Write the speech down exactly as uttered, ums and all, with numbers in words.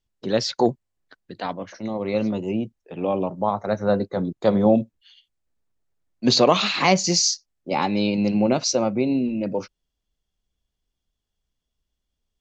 كلاسيكو بتاع برشلونه وريال مدريد اللي هو الأربعة ثلاثة ده اللي كان من كام يوم. بصراحه حاسس يعني ان المنافسه ما بين برشلونه